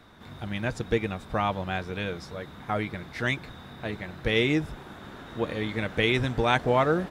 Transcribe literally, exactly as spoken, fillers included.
I mean, that's a big enough problem as it is. Like, how are you going to drink? How are you going to bathe? What, are you going to bathe in black water?